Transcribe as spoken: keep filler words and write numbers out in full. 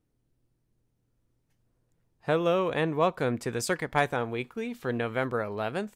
Hello and welcome to the CircuitPython Weekly for November eleventh,